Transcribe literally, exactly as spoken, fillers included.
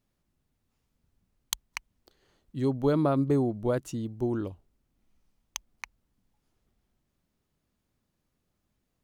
Yobuama mbeu buati bolo.